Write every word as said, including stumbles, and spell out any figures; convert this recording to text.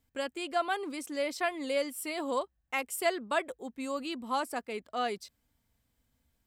प्रतिगमन विश्लेषण लेल सेहो एक्सेल बड्ड उपयोगी भऽ सकैत अछि।